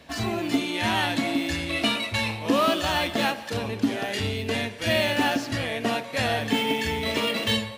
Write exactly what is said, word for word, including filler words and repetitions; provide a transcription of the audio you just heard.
όλα κι αυτόν πια είναι περασμένο καλή.